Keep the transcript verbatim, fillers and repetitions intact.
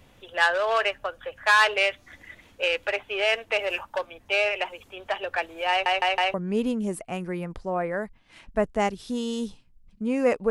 legisladores, concejales, eh, presidentes de los comités de las distintas localidades. Meeting his angry employer, but that he knew it would